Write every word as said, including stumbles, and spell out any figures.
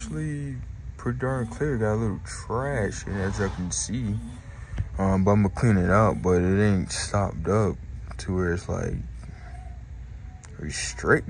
Actually, pretty darn clear. Got a little trash in it, as you can see. Um, but I'm gonna clean it out, but it ain't stopped up to where it's like restricted.